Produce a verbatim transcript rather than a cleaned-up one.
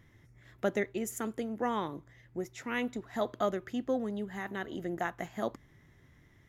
But there is something wrong with trying to help other people when you have not even got the help.